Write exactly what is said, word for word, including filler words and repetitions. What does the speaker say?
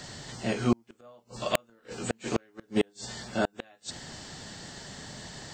who develop other ventricular arrhythmias uh, that